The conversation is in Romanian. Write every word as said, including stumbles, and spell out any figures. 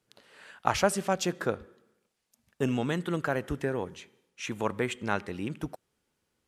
Așa se face că, în momentul în care tu te rogi și vorbești în alte limbi, tu